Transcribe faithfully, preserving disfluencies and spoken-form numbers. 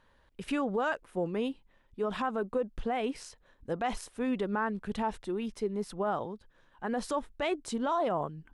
If you'll work for me, you'll have a good place, the best food a man could have to eat in this world, and a soft bed to lie on."